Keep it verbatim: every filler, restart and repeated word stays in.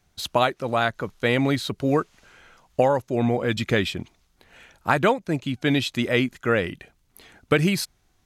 despite the lack of family support or a formal education. I don't think he finished the eighth grade, but he's